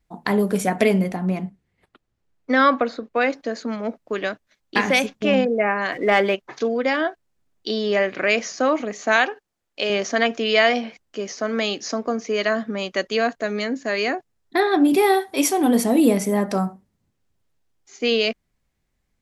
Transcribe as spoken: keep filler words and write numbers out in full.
algo que se aprende también. No, por supuesto, es un músculo. Y Así sabes que que la, la lectura y el rezo, rezar, eh, son actividades que son, medi- son consideradas meditativas también, ¿sabías? ah, mirá, eso no lo sabía, ese dato. Sí,